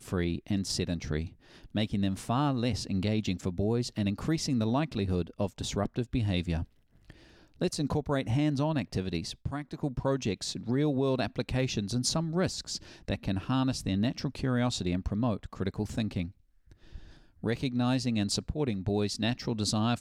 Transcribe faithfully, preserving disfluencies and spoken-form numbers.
free, and sedentary, making them far less engaging for boys and increasing the likelihood of disruptive behavior. Let's incorporate hands-on activities, practical projects, real-world applications, and some risks that can harness their natural curiosity and promote critical thinking. Recognizing and supporting boys' natural desire